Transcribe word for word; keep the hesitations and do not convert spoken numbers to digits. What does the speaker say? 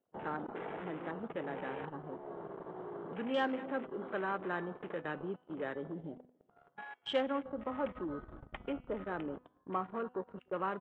काम घंटा ही चला जा रहा है। दुनिया में सब इनकलाब लाने की तदाबीर की जा रही हैं। शहरों से बहुत दूर इस सहरा में माहौल को खुशगवार